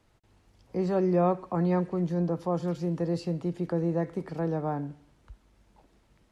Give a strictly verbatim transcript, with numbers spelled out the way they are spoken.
És el lloc on hi ha un conjunt de fòssils d'interès científic o didàctic rellevant.